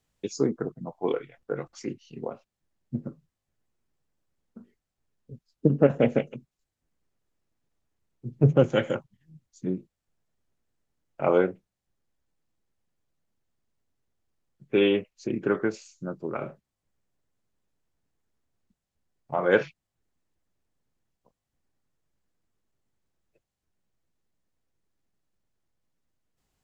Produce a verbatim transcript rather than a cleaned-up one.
Eso y creo que no podría, pero sí, igual. Sí, a ver, sí, sí, creo que es natural. A ver,